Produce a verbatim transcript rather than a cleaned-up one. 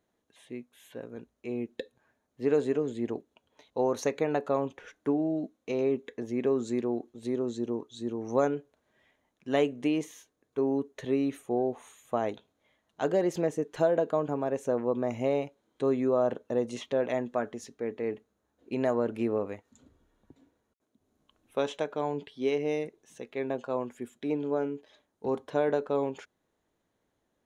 Six seven eight zero zero zero और second account to eight zero zero zero zero zero one, like this to three four five. अगर इसमें से third account हमारे server में है तो you are registered and participated in our give away. First account ये है, सेकंड अकाउंट फिफ्टीन वन और थर्ड अकाउंट